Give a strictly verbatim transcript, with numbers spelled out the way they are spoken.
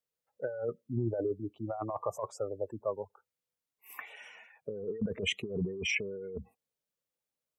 művelődni kívánnak a szakszervezeti tagok. Érdekes kérdés.